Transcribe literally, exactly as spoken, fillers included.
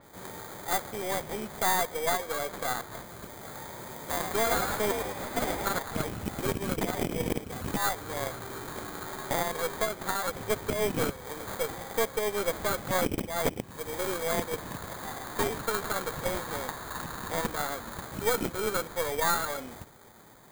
Aqui é Ricardo, é a Leca. Agora você and it says how it's just over, and it says just over the front part of the night, and it literally landed pretty close on the pavement, and uh, she wasn't moving for a while, and